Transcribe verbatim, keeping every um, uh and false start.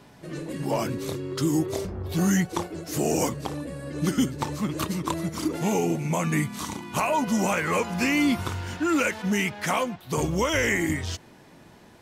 One, two, three, four. Oh, money, how do I love thee? Let me count the ways.